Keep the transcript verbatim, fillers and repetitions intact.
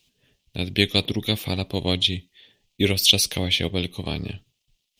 Nadbiegła druga fala powodzi i roztrzaskała się o belkowanie.